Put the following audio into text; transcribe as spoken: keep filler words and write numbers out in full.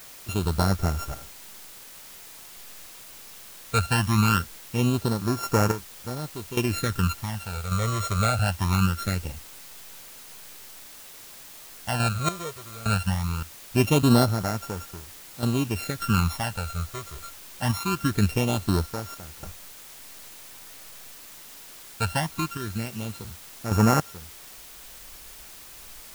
because of the bypass that. But other than that, then you can at least start it, then after thirty seconds pass out, and then you should not have to run the cycle. I will move over to the owner's manual, which I do not have access to, and read the section on cycles and switches, and see if you can turn off the refresh cycle. If that feature is not mentioned as an option,